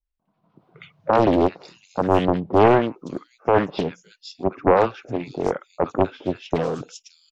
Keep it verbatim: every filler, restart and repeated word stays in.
Eliot, and an enduring friendship with Welsh painter Augustus Jones.